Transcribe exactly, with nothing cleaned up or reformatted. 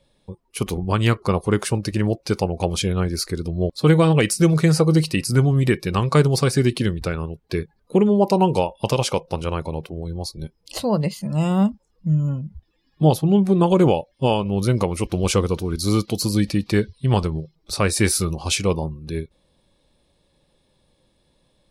ちょっとマニアックなコレクション的に持ってたのかもしれないですけれども、それがなんかいつでも検索できていつでも見れて何回でも再生できるみたいなのって、これもまたなんか新しかったんじゃないかなと思いますね。そうですね。うん。まあその分流れは、あの前回もちょっと申し上げた通りずっと続いていて、今でも再生数の柱なんで、